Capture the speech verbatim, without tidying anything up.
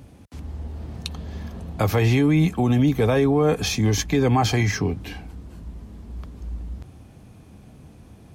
Afegiu-hi una mica d'aigua si us queda massa eixut.